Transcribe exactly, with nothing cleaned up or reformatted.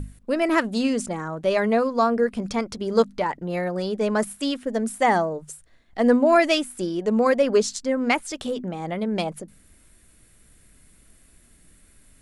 Women have views now. They are no longer content to be looked at merely. They must see for themselves. And the more they see, the more they wish to domesticate man and emancipate.